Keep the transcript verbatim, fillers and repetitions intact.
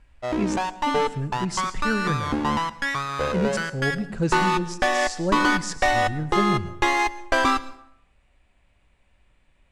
is infinitely superior now. And it's all because he was slightly superior then.